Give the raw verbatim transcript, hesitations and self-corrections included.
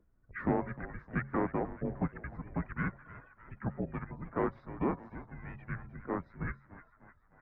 Şu an dediğimiz tekrardan bomba gibi zımba gibi mikrofonlarımızın karşısında, dinleyicilerimizin karşısındayız.